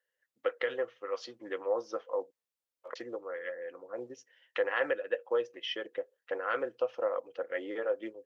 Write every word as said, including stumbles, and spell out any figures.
باتكلّم في رصيد لموظف أو رصيد لم لمهندس كان عامل أداء كويس للشركة، كان عامل طفرة متغيّرة ليهم